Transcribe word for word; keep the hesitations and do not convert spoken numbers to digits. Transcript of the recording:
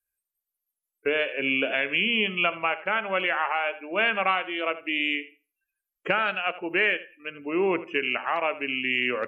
فالأمين لما كان ولي عهد وين راد يربيه؟ كان أكو بيت من بيوت العرب اللي